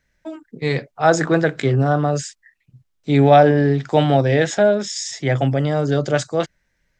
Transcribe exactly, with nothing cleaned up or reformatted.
Eh, haz de cuenta que nada más igual como de esas y acompañados de otras cosas.